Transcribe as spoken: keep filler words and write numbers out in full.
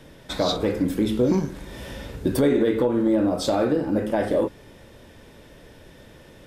Het gaat richting het vriespunt. De tweede week kom je meer naar het zuiden en dan krijg je ook